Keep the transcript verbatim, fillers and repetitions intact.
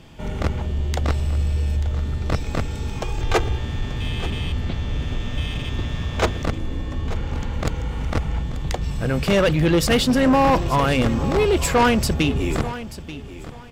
I don't care about your hallucinations anymore. I am really trying to beat you.